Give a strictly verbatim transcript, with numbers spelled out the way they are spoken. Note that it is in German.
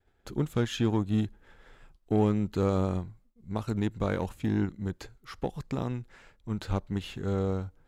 Unfallchirurgie und äh, mache nebenbei auch viel mit Sportlern und habe mich äh,